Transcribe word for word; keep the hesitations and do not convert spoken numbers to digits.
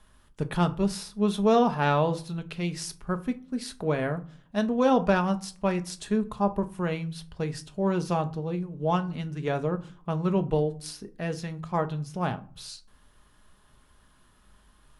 The compass was well housed in a case perfectly square and well balanced by its two copper frames placed horizontally one in the other on little bolts as in Cardan's lamps.